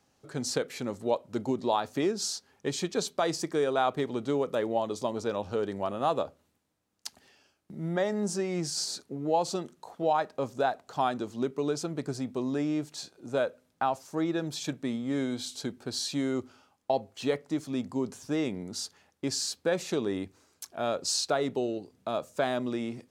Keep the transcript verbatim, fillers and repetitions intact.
conception of what the good life is. It should just basically allow people to do what they want as long as they're not hurting one another. Menzies wasn't quite of that kind of liberalism because he believed that our freedoms should be used to pursue objectively good things, especially uh, stable uh, family